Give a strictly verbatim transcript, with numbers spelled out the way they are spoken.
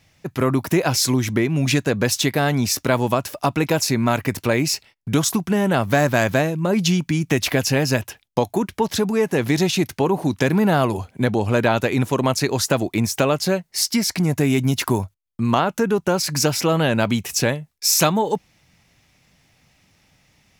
Produkty a služby můžete bez čekání spravovat v aplikaci Marketplace, dostupné na w w w tečka my g p tečka c z. Pokud potřebujete vyřešit poruchu terminálu nebo hledáte informaci o stavu instalace, stiskněte jedničku. Máte dotaz k zaslané nabídce? Samo